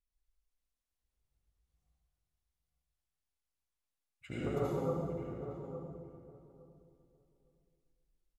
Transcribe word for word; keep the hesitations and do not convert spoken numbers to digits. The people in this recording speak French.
Tu